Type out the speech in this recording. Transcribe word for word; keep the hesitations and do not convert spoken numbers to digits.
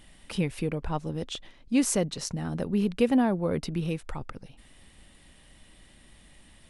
Here, Fyodor Pavlovich, you said just now that we had given our word to behave properly.